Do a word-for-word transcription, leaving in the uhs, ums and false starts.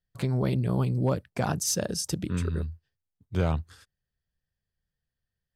walking away knowing what God says to be mm-hmm. true. Yeah.